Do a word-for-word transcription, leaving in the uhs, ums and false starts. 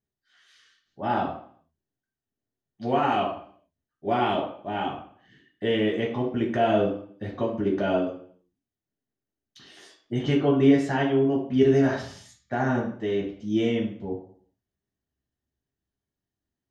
Wow, wow, wow, wow. Eh, es complicado, es complicado. Es que con diez años uno pierde bastante tiempo.